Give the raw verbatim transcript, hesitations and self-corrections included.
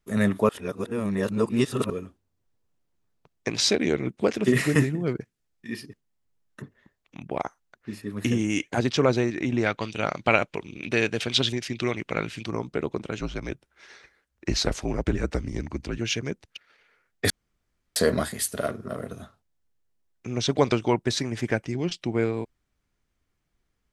en el cual la cosa de unidad no hizo el vuelo. ¿En serio? ¿En el cuatrocientos cincuenta y nueve? Sí, sí, Buah. sí, sí, es muy heavy. Y has hecho las de Ilia contra, para, por- de defensa sin cinturón y para el cinturón, pero contra Josh Emmett. Esa fue una pelea también contra Josh Emmett. Se ve magistral, la verdad. No sé cuántos golpes significativos tuve